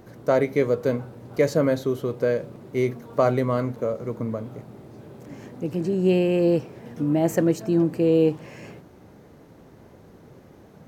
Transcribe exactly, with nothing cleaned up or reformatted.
तारिक वतन कैसा महसूस होता है एक पार्लियामान का रुकन बन के? देखिए जी, ये मैं समझती हूँ कि